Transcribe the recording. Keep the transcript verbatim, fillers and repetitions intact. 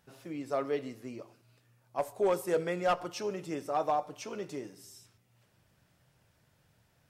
Three is already there. Of course, there are many opportunities, other opportunities.